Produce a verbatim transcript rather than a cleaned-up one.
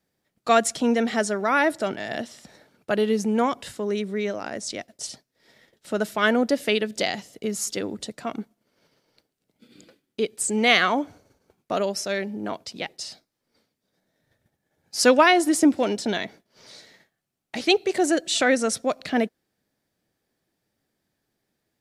God's kingdom has arrived on earth, but it is not fully realized yet, for the final defeat of death is still to come. It's now, but also not yet. So why is this important to know? I think because it shows us what kind of